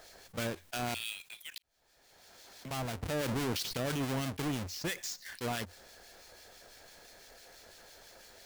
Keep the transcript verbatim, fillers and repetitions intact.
But uh, about like Paul George, thirty-one, three, and six. Like,